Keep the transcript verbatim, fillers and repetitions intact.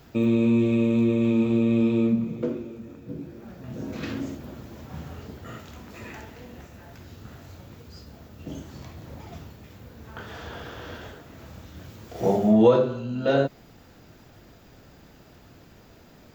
هو الذي